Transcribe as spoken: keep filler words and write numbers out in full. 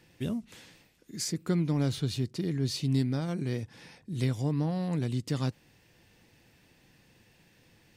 Bien. C'est comme dans la société, le cinéma, les, les romans, la littérature.